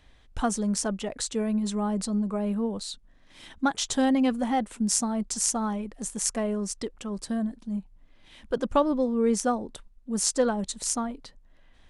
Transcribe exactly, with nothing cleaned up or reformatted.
puzzling subjects during his rides on the grey horse. Much turning of the head from side to side as the scales dipped alternately. But the probable result was still out of sight.